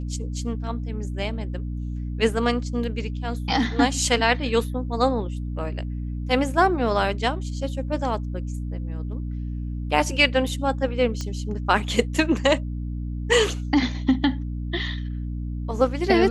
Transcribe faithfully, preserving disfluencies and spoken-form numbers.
için içini tam temizleyemedim. Ve zaman içinde biriken su yüzünden şişelerde yosun falan oluştu böyle. Temizlenmiyorlar, cam şişe, çöpe dağıtmak istemiyordum. Gerçi geri dönüşüme atabilirmişim, şimdi fark ettim de. Olabilir, evet.